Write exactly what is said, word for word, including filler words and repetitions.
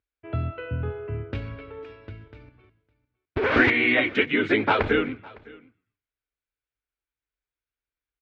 Created using Powtoon.